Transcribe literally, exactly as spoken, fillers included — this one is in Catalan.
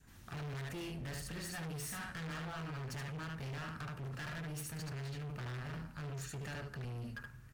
Al matí, després de missa, anava amb el germà Pere a portar revistes a la gent operada a l'Hospital Clínic.